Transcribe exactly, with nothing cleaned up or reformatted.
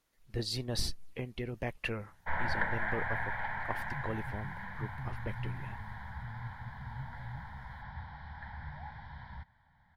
The genus Enterobacter is a member of, a, of the coliform group of bacteria.